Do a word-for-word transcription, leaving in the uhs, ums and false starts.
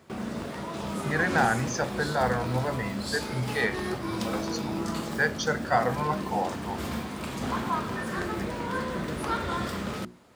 I renani si appellarono nuovamente finché, numerose sconfitte, cercarono l'accordo.